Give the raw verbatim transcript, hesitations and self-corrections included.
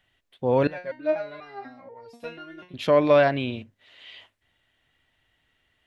واقول لك قبلها ان انا واستنى منك ان شاء الله يعني